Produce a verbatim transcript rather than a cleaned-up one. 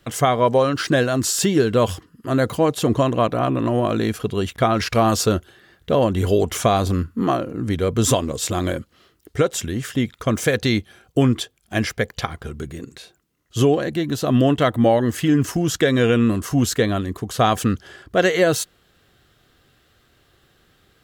Fahrer wollen schnell ans Ziel, doch an der Kreuzung Konrad-Adenauer-Allee, Friedrich-Karl-Straße dauern die Rotphasen mal wieder besonders lange. Plötzlich fliegt Konfetti und ein Spektakel beginnt. So erging es am Montagmorgen vielen Fußgängerinnen und Fußgängern in Cuxhaven bei der ersten